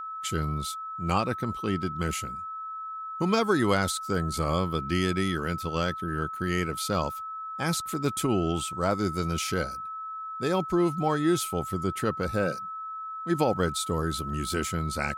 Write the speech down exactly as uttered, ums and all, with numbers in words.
actions, not a completed mission. Whomever you ask things of, a deity, your intellect, or your creative self, ask for the tools rather than the shed. They'll prove more useful for the trip ahead. We've all read stories of musicians, actors,